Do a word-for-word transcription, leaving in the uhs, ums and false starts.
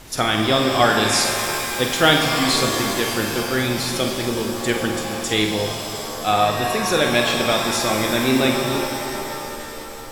time, young artists, like trying to do something different. They're bringing something a little different to the table. Uh, the things that I mentioned about this song, and I mean, like,